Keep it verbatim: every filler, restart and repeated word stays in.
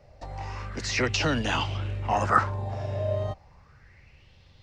It's your turn now, Oliver.